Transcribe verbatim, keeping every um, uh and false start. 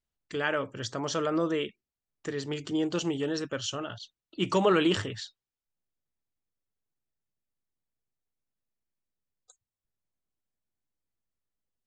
Claro, pero estamos hablando de tres mil quinientos millones de personas. ¿Y cómo lo eliges?